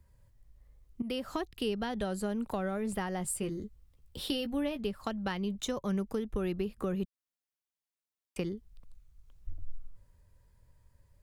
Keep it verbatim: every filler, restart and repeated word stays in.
দেশত কেইবা ডজন কৰৰ জাল আছিল, সেইবোৰে দেশত বাণিজ্য অনুকূল পৰিৱেশ গঢ়ি তুলিছিল।